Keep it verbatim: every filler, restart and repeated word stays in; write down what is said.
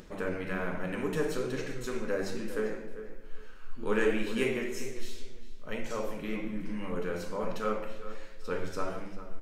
und dann wieder meine Mutter zur Unterstützung oder als Hilfe. Oder wie hier jetzt einkaufen gehen üben oder Smalltalk, solche Sachen.